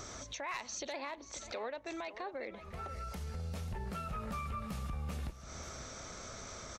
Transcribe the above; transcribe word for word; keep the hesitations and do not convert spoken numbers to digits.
It's trash that I had stored up in my cupboard.